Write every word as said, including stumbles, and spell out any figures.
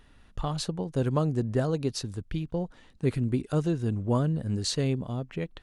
Possible that among the delegates of the people there can be other than one and the same object?